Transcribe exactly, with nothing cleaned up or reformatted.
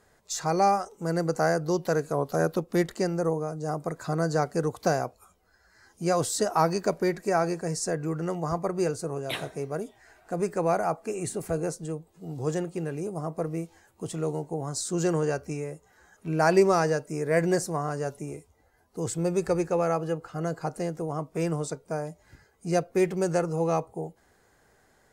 छाला मैंने बताया दो तरह का होता है, या तो पेट के अंदर होगा जहाँ पर खाना जाके रुकता है आपका, या उससे आगे का पेट के आगे का हिस्सा ड्यूडेनम, वहाँ पर भी अल्सर हो जाता है कई बार। कभी कभार आपके ईसोफेगस जो भोजन की नली है वहाँ पर भी कुछ लोगों को वहाँ सूजन हो जाती है, लालिमा आ जाती है, रेडनेस वहाँ आ जाती है। तो उसमें भी कभी कभार आप जब खाना खाते हैं तो वहाँ पेन हो सकता है, या पेट में दर्द होगा आपको।